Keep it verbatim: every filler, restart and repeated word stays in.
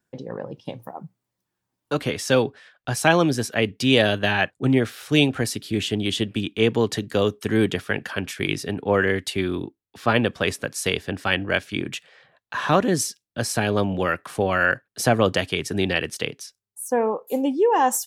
idea really came from. Okay, so asylum is this idea that when you're fleeing persecution, you should be able to go through different countries in order to find a place that's safe and find refuge. How does asylum work for several decades in the United States? So in the U S,